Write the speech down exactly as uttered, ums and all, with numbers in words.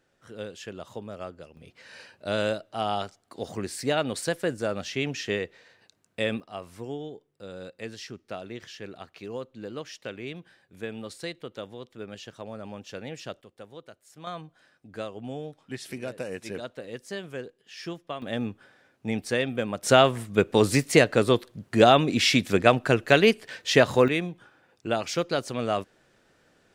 של החומר הגרמי. האוכלוסייה הנוספת זה אנשים שהם עברו איזשהו תהליך של עקירות ללא שתלים, והם נושאי תותבות במשך המון המון שנים, שהתותבות עצמם גרמו לספיגת העצם. לספיגת העצם, ושוב פעם הם נמצאים במצב, בפוזיציה כזאת, גם אישית וגם כלכלית, שיכולים להרשות לעצמם לעבור.